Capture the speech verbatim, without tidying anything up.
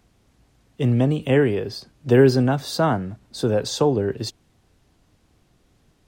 In many areas, there is enough sun so that solar is